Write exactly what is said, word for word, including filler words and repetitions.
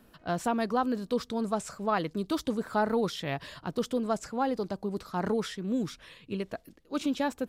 Самое главное, это то, что он вас хвалит. Не то, что вы хорошая, а то, что он вас хвалит, он такой вот хороший муж. Или это... Очень часто